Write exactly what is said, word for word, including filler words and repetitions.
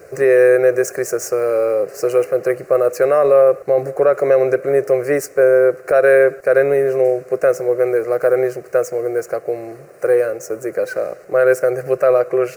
E nedescrisă să, să joci pentru echipa națională. M-am bucurat că mi-am îndeplinit un vis pe care, care nu, nici nu puteam să mă gândesc, la care nici nu puteam să mă gândesc acum trei ani, să zic așa. Mai ales că am debutat la Cluj